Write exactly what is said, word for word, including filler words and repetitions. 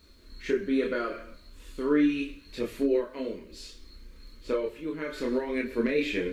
should be about three to four ohms. So if you have some wrong information,